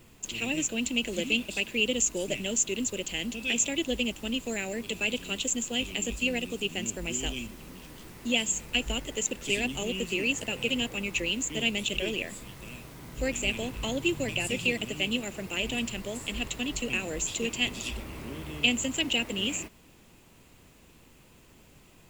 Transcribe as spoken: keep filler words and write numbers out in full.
How I was going to make a living if I created a school that no students would attend, I started living a twenty-four hour divided consciousness life as a theoretical defense for myself. Yes, I thought that this would clear up all of the theories about giving up on your dreams that I mentioned earlier. For example, all of you who are gathered here at the venue are from Byadoin Temple and have twenty-two hours to attend. And since I'm Japanese,